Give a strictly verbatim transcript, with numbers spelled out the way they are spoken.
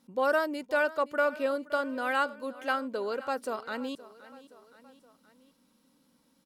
बरो नितळ कपडो घेवन तो नळाक गुठलावन दवरपाचो आनी